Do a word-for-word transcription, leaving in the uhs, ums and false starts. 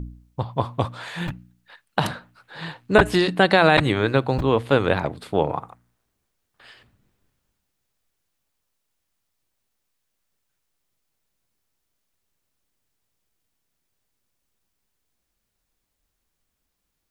那其实那看来你们的工作氛围还不错嘛。